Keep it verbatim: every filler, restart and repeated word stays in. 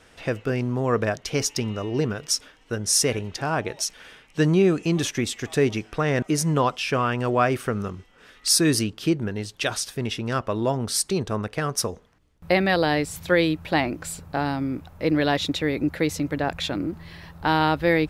have been more about testing the limits than setting targets. The new industry strategic plan is not shying away from them. Susie Kidman is just finishing up a long stint on the council. M L A's three planks um, in relation to increasing production are very